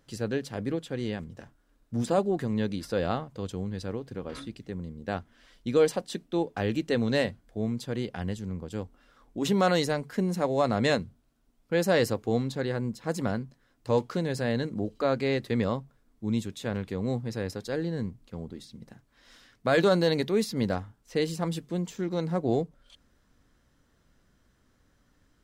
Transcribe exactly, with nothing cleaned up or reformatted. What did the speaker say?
기사들 자비로 처리해야 합니다. 무사고 경력이 있어야 더 좋은 회사로 들어갈 수 있기 때문입니다. 이걸 사측도 알기 때문에 보험 처리 안 해주는 거죠. 오십만 원 이상 큰 사고가 나면 회사에서 보험 처리하지만 더 큰 회사에는 못 가게 되며 운이 좋지 않을 경우 회사에서 잘리는 경우도 있습니다. 말도 안 되는 게 또 있습니다. 세 시 삼십 분 출근하고